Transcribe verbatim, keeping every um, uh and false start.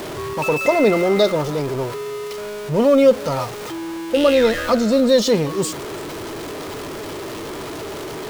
まあこれ好みの問題かもしれんけど、ものによったらほんまにね味全然しへん薄い。